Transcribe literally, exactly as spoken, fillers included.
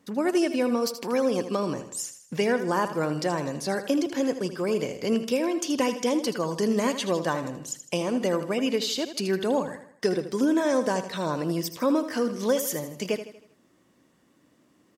worthy of your most brilliant moments. Their lab-grown diamonds are independently graded and guaranteed identical to natural diamonds, and they're ready to ship to your door. Go to Blue Nile dot com and use promo code LISTEN to get